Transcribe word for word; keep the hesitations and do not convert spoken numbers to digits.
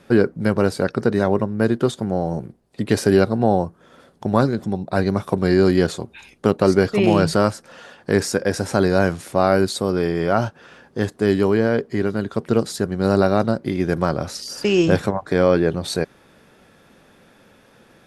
Oye, me parecía que tenía buenos méritos como, y que sería como, como alguien, como alguien más comedido y eso. Pero tal vez como Sí, esas, ese- esa salida en falso de, ah, este, yo voy a ir en helicóptero si a mí me da la gana y de malas. Es sí. como que, oye, no sé.